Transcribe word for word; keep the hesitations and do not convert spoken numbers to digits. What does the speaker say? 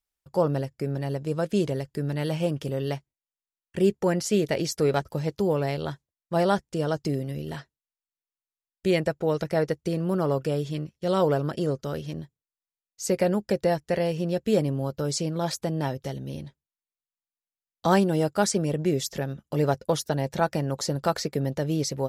kolmekymmentä viisikymmentä henkilölle, riippuen siitä istuivatko he tuoleilla vai lattialla tyynyillä. Pientä puolta käytettiin monologeihin ja laulelmailtoihin, sekä nukketeattereihin ja pienimuotoisiin lasten näytelmiin. Aino ja Casimir Byström olivat ostaneet rakennuksen kaksikymmentäviisi vuotta